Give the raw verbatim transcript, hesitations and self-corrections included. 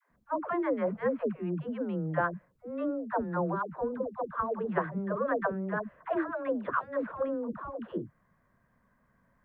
ꯃꯈꯣꯏꯅ ꯅꯦꯁꯅꯦꯜ ꯁꯦꯀ꯭ꯌꯨꯔꯤꯇꯤꯒꯤ ꯃꯤꯡꯗ ꯅꯤꯡꯇꯝꯅ ꯋꯥ ꯐꯣꯡꯗꯣꯛꯄ ꯐꯥꯎꯕ ꯌꯥꯍꯟꯗꯕ ꯃꯇꯝꯗ ꯑꯩꯍꯥꯛꯅ ꯌꯥꯝꯅ ꯁꯥꯎꯅꯤꯡꯕ ꯐꯥꯎꯈꯤ꯫